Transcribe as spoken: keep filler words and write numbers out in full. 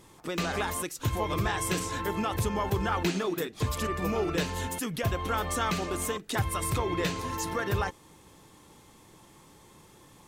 In the classics for the masses. If not tomorrow, now we know that. Street promoted. Still get a prime time from the same cats I scolded. Spread it like